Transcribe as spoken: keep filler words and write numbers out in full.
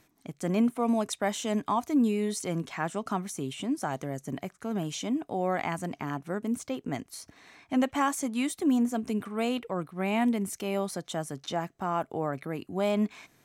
It's an informal expression often used in casual conversations, either as an exclamation or as an adverb in statements. In the past, it used to mean something great or grand in scale, such as a jackpot or a great win.